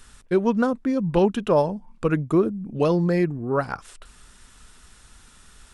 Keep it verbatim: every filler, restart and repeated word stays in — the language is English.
It will not be a boat at all, but a good, well-made raft.